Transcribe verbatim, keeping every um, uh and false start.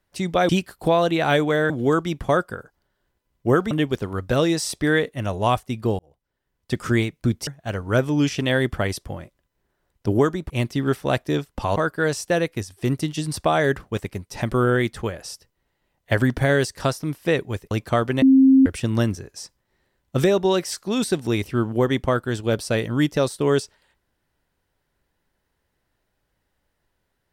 To you by Peak Quality Eyewear, Warby Parker. Warby ended with a rebellious spirit and a lofty goal to create boutique at a revolutionary price point. The Warby anti-reflective Polly Parker aesthetic is vintage-inspired with a contemporary twist. Every pair is custom fit with polycarbonate prescription lenses. Available exclusively through Warby Parker's website and retail stores.